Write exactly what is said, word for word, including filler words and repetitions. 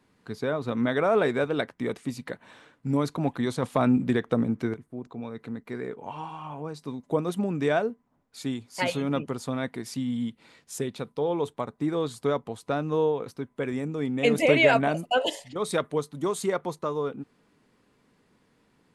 que sea. O sea, me agrada la idea de la actividad física. No es como que yo sea fan directamente del fútbol, como de que me quede, oh, esto. Cuando es mundial, sí, sí soy Ahí una sí. persona que sí se echa todos los partidos, estoy apostando, estoy perdiendo dinero, ¿En estoy serio? ganando. ¿Apostado? Yo sí apuesto, yo sí he apostado